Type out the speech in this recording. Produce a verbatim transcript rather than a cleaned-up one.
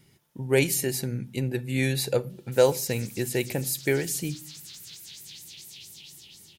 Racism in the views of Welsing is a conspiracy.